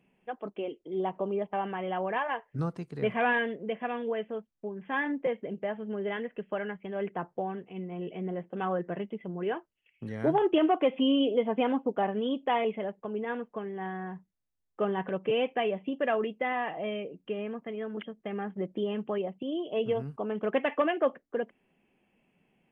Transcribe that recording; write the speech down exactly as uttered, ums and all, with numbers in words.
¿no? Porque la comida estaba mal elaborada. No te creo. Dejaban, dejaban huesos punzantes en pedazos muy grandes que fueron haciendo el tapón en el, en el estómago del perrito y se murió. Ya. Hubo un tiempo que sí les hacíamos su carnita y se las combinábamos con la, con la croqueta y así, pero ahorita eh, que hemos tenido muchos temas de tiempo y así, ellos uh-huh. comen croqueta, comen co- croqueta